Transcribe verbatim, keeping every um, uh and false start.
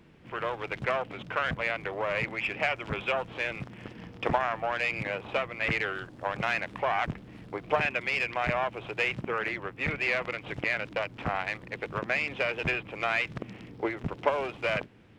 Over the Gulf is currently underway. We should have the results in tomorrow morning, uh, seven, eight, or, or nine o'clock. We plan to meet in my office at eight thirty, review the evidence again at that time. If it remains as it is tonight, we propose that